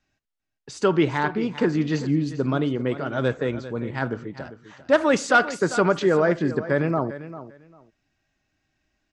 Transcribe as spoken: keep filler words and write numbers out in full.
still be happy because you just use the money you make on other things when you have the free time. Definitely sucks that so much of your life is dependent on